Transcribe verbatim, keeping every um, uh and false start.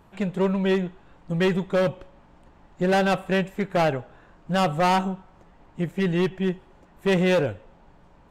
que entrou no meio, no meio do campo. E lá na frente ficaram Navarro e Felipe Ferreira.